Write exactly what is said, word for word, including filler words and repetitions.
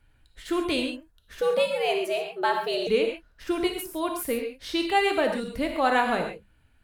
Shooting, shooting রেঞ্জে বা ফিল্ডে, শুটিং স্পোর্টসে শিকারে বা যুদ্ধে করা হয়।